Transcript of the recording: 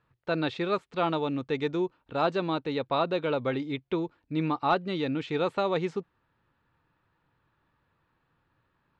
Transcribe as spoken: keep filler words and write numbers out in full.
ತನ್ನ ಶಿರಸ್ತ್ರಾಣವನ್ನು ತೆಗೆದು ರಾಜಮಾತೆಯ ಪಾದಗಳ ಬಳಿ ಇಟ್ಟು ನಿಮ್ಮ ಆಜ್ಞೆಯನ್ನು ಶಿರಸಾವಹಿಸು